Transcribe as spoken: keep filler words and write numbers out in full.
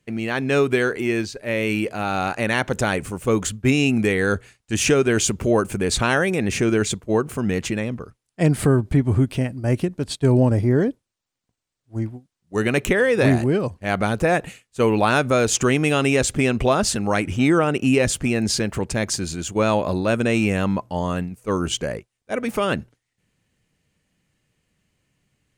I mean, I know there is a uh, an appetite for folks being there to show their support for this hiring and to show their support for Mitch and Amber. And for people who can't make it but still want to hear it, we we're going to carry that. We will. How about that? So live uh, streaming on E S P N Plus and right here on E S P N Central Texas as well, eleven a.m. on Thursday. That'll be fun.